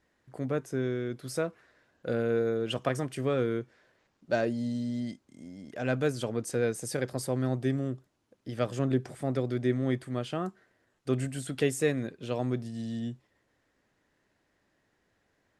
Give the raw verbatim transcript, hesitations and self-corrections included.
combattent euh, tout ça. Euh, genre, par exemple, tu vois, euh, bah, il, il- à la base, genre, en mode, sa, sa sœur est transformée en démon. Il va rejoindre les pourfendeurs de démons et tout machin. Dans Jujutsu Kaisen, genre en mode, il,